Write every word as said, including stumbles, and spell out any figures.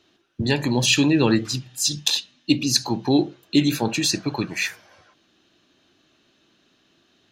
Bien que mentionné dans les diptyques épiscopaux, Elephantus est peu connu.